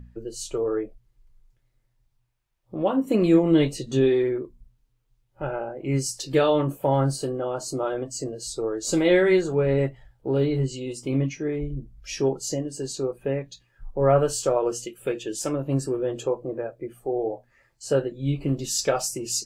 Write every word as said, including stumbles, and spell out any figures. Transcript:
of the story. One thing you'll need to do uh, is to go and find some nice moments in the story. Some areas where Lee has used imagery, short sentences to effect, or other stylistic features, some of the things that we've been talking about before, so that you can discuss this